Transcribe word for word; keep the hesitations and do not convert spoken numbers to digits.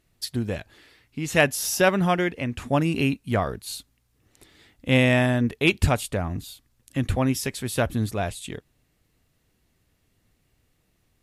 Let's do that. He's had seven hundred twenty-eight yards and eight touchdowns and twenty-six receptions last year.